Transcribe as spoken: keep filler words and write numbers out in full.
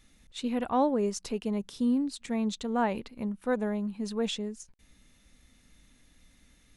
She had always taken a keen, strange delight in furthering his wishes.